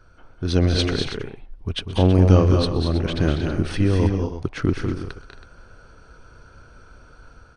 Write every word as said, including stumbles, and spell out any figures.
is a mystery which only those will understand who feel the truth of it.